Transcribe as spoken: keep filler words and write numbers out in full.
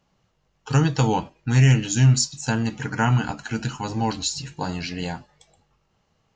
Кроме того, мы реализуем специальные программы открытых возможностей в плане жилья.